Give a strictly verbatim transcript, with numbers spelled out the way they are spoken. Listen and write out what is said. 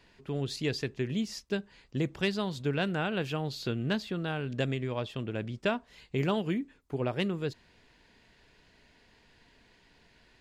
Ajoutons aussi à cette liste les présences de l'A N A, l'Agence nationale d'amélioration de l'habitat, et l'ANRU pour la rénovation.